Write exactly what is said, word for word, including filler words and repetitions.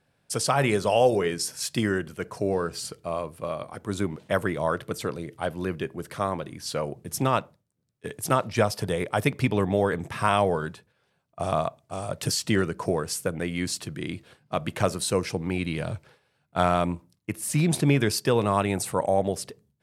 Society has always steered the course of, uh, I presume, every art, but certainly I've lived it with comedy. So it's not it's not just today. I think people are more empowered uh, uh, to steer the course than they used to be uh, because of social media. Um, it seems to me there's still an audience for almost